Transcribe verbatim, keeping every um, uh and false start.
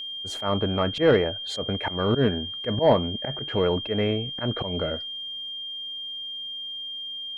is found in Nigeria, southern Cameroon, Gabon, Equatorial Guinea, and Congo.